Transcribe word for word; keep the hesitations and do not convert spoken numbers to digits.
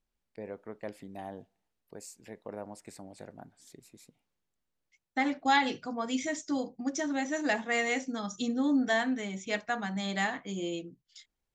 pero creo que al final, pues recordamos que somos hermanos. Sí, sí, sí. Tal cual, como dices tú, muchas veces las redes nos inundan de cierta manera. eh,